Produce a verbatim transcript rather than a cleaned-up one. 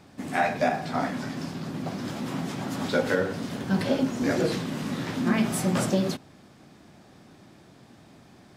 at that time. Is that fair? Okay. Yeah. All right, since states